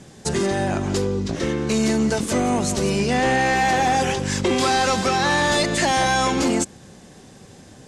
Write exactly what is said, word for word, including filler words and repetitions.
In the frosty air, where a bright town is